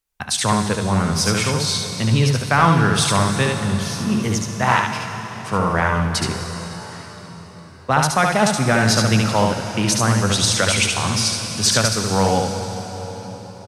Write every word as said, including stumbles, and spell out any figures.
at StrongFit one on the socials, and he is the founder of StrongFit, and he is back for round two. Last podcast, we got into something called baseline versus stress response, discussed the role